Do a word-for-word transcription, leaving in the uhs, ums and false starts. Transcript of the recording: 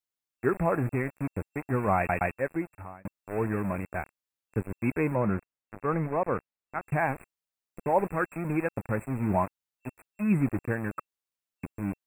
Your part is guaranteed to fit your ride every time for your money back. Because with eBay Motors, you're burning rubber, not cash. With all the parts you need at the prices you want, it's easy to turn your car into